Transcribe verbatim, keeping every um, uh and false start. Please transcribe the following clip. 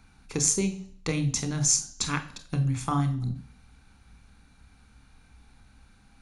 Courtesy, daintiness, tact and refinement.